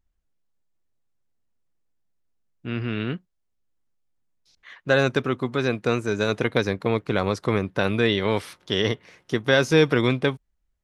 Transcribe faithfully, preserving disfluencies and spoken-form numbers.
Ujú. Dale, no te preocupes entonces, ya en otra ocasión como que la vamos comentando y uff, qué, qué pedazo de pregunta